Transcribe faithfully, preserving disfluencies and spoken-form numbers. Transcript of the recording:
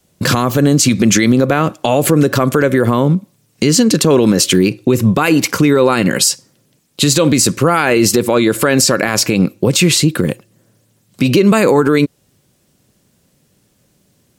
confidence you've been dreaming about, all from the comfort of your home, isn't a total mystery with Byte clear aligners. Just don't be surprised if all your friends start asking, what's your secret? Begin by ordering